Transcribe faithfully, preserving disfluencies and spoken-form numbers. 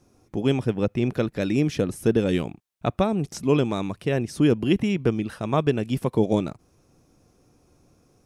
הסיפורים החברתיים-כלכליים שעל סדר היום. הפעם נצלול למעמקי הניסוי הבריטי במלחמה בנגיף הקורונה.